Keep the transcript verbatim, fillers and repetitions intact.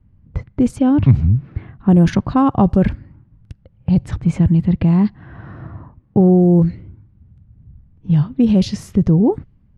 dieses Jahr. Mhm. Habe ich auch schon gehabt, aber hat sich dieses Jahr nicht ergeben. Und ja, wie hast du es denn da?